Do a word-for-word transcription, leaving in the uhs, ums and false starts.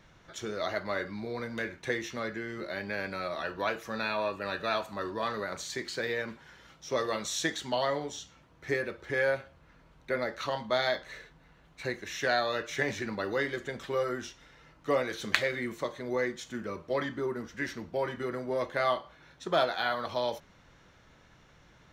To, I have my morning meditation I do, and then uh, I write for an hour, then I go out for my run around six A M So I run six miles, pier to pier, then I come back, take a shower, change into my weightlifting clothes, go into some heavy fucking weights, do the bodybuilding, traditional bodybuilding workout. It's about an hour and a half.